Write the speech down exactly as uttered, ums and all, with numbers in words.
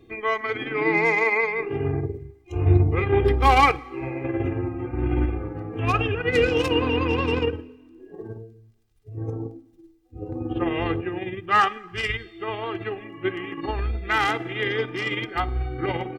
Soy un dandy, soy un bribón, nadie dirá lo